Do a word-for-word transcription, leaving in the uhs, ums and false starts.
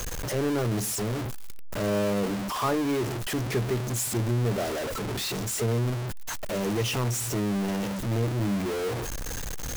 en önemlisi e, hangi tür köpek istediğinle de alakalı bir şey. Senin e, yaşam stiline ne uyuyor,